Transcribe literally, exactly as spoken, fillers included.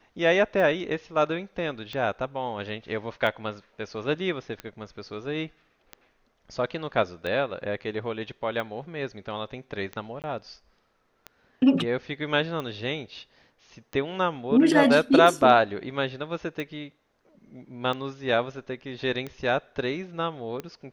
E aí até aí, esse lado eu entendo, de ah, tá bom, a gente, eu vou ficar com umas pessoas ali, você fica com umas pessoas aí. Só que no caso dela, é aquele rolê de poliamor mesmo, então ela tem três namorados. E aí eu fico imaginando, gente, se ter um namoro Um já já é der difícil. trabalho, imagina você ter que manusear, você ter que gerenciar três namoros com